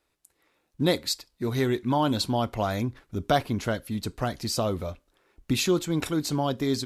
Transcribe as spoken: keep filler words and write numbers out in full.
Next, you'll hear it minus my playing with a backing track for you to practice over. Be sure to include some ideas